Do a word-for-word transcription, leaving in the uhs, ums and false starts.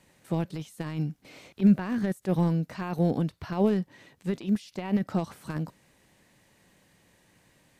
verantwortlich sein. Im Barrestaurant Caro und Paul wird ihm Sternekoch Frank